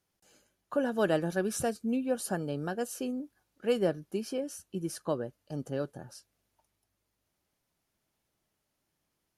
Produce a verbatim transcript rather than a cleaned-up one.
Colabora en las revistas New York Sunday Magazine, Reader's Digest y Discover, entre otras.